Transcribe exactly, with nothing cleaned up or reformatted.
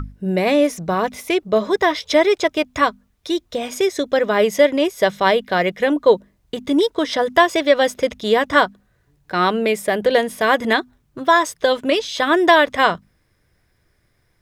मैं इस बात से बहुत आश्चर्यचकित था कि कैसे सुपरवाइज़र ने सफाई कार्यक्रम को इतनी कुशलता से व्यवस्थित किया था। काम में संतुलन साधना वास्तव में शानदार था।